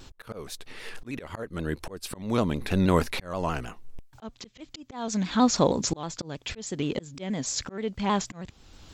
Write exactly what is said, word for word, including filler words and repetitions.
coast. Lita Hartman reports from Wilmington, North Carolina. Up to fifty thousand households lost electricity as Dennis skirted past North